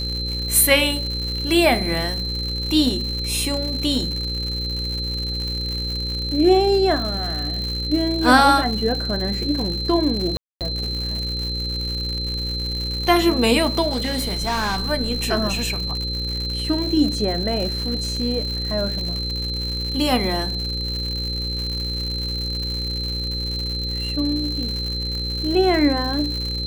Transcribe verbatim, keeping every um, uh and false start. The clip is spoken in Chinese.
C 恋人 D 兄弟。鸳鸯啊，鸳鸯、啊、我感觉可能是一种动物在古代，但是没有动物这个选项啊，问你指的是什么、嗯、兄弟姐妹夫妻还有什么恋人。兄弟恋人